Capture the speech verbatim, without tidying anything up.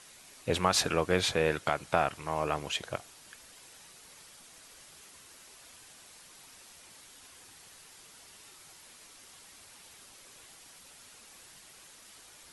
Es más lo que es el cantar, no la música.